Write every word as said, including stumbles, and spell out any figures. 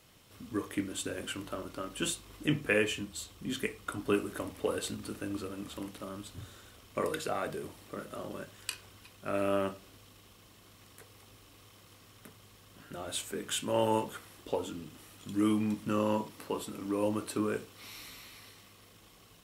rookie mistakes from time to time. Just impatience. You just get completely complacent to things, I think, sometimes. Or at least I do, put it that way. Uh, nice thick smoke, pleasant room note, pleasant aroma to it.